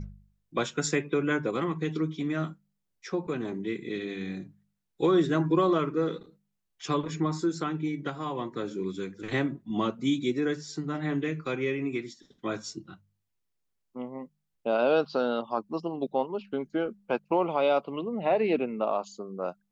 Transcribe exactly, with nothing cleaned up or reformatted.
Başka sektörler de var ama petrokimya çok önemli. Ee, o yüzden buralarda çalışması sanki daha avantajlı olacaktır. Hem maddi gelir açısından hem de kariyerini geliştirme açısından. Hı hı. Ya evet, e, haklısın bu konuda, çünkü petrol hayatımızın her yerinde aslında.